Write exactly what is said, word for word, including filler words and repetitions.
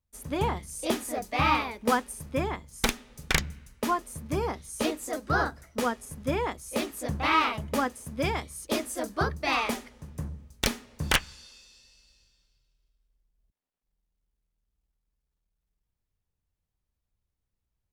What's this? It's a bag. What's this? What's this? It's a book. What's this? It's a bag. What's this? It's a book bag.